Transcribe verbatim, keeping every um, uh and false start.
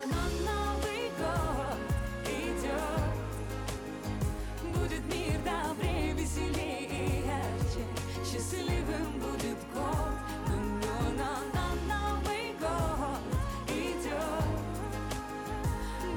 Но Новый год идет, будет мир добрее, веселее и ярче. Счастливым будет год, но, но, но Новый год идет,